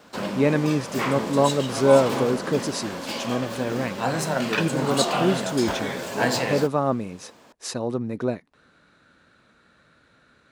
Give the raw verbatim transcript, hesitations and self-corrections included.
The enemies did not long observe those courtesies which men of their rank, even when opposed to each other, the head of armies, seldom neglect.